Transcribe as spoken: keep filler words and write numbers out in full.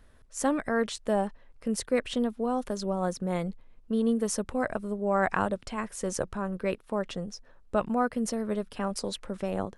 Some urged the conscription of wealth as well as men, meaning the support of the war out of taxes upon great fortunes, but more conservative counsels prevailed.